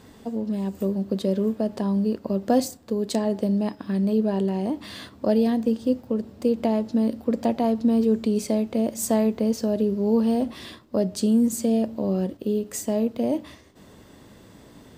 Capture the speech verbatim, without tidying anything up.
वो मैं आप लोगों को ज़रूर बताऊंगी। और बस दो चार दिन में आने ही वाला है। और यहाँ देखिए कुर्ते टाइप में कुर्ता टाइप में जो टी शर्ट है शर्ट है सॉरी वो है, और जीन्स है और एक शर्ट है।